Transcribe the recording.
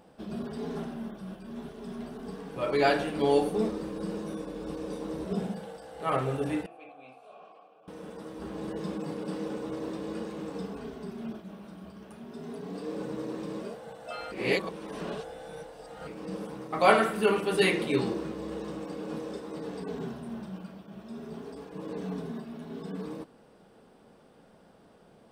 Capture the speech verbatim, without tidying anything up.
Vai pegar de novo. Ah, não devia ter feito isso. Pega. Agora nós precisamos fazer aquilo.